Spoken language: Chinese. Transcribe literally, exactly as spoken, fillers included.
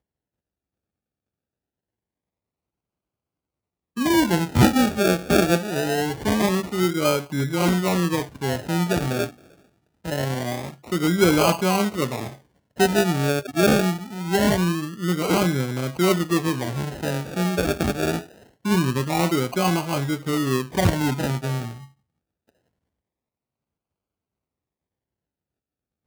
那种图就是这个是相当于是一个底端装一个可分辨的呃这个月牙箱是吧？就是你原原那个按钮呢，遮子就是往上升，升到大概一米的高度，这样的话你就可以站立办公了。